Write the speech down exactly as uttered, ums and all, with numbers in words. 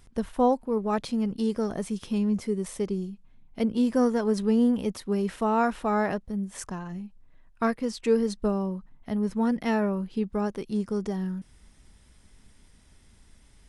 The folk were watching an eagle as he came into the city, an eagle that was winging its way far, far up in the sky. Arcas drew his bow, and with one arrow he brought the eagle down.